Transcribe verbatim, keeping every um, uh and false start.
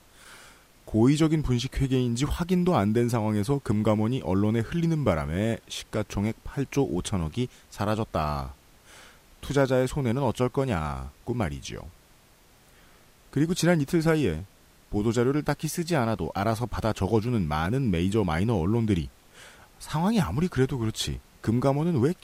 고의적인 분식회계인지 확인도 안 된 상황에서 금감원이 언론에 흘리는 바람에 시가총액 팔조 오천억이 사라졌다. 투자자의 손해는 어쩔 거냐고 말이지요. 그리고 지난 이틀 사이에 보도자료를 딱히 쓰지 않아도 알아서 받아 적어주는 많은 메이저 마이너 언론들이 상황이 아무리 그래도 그렇지 금감원은 왜